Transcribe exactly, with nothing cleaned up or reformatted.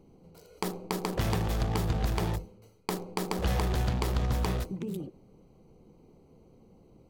B.